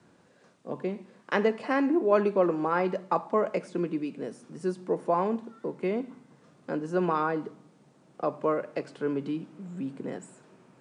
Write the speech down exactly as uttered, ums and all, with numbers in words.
Okay, and there can be what we call a mild upper extremity weakness. This is profound, okay, and this is a mild upper extremity weakness.